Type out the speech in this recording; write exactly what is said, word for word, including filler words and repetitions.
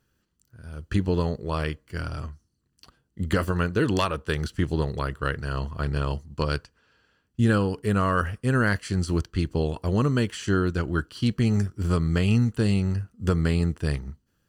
Uh, people don't like uh, government. There's a lot of things people don't like right now, I know. But, you know, in our interactions with people, I want to make sure that we're keeping the main thing, the main thing.